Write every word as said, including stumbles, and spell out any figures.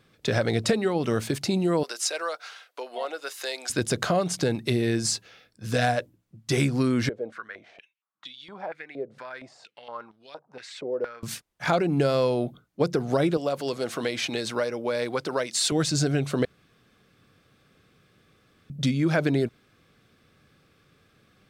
to having a ten-year-old or a fifteen-year-old, et cetera. But one of the things that's a constant is that deluge of information. Do you have any advice on what the sort of, how to know what the right level of information is right away, what the right sources of information? Do you have any